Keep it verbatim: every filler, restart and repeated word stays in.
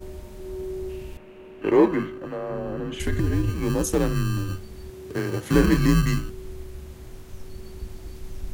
يا راجل انا انا مش فاكر غير مثلا آه، افلام الليمبي.